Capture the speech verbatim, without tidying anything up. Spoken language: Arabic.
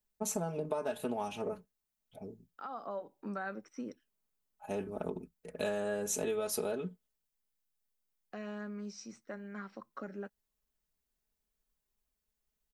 مثلا من بعد ألفين وعشرة. حلو. اه اه بقى بكتير. حلو أوي. آه، اسألي بقى سؤال. آه ماشي، استنى هفكر لك.